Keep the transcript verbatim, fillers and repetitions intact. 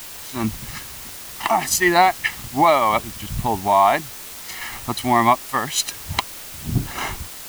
Some, oh, see that? Whoa, that was just pulled wide. Let's warm up first.